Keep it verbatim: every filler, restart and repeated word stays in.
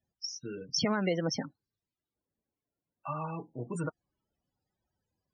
是，千万别这么想。啊，我不知道。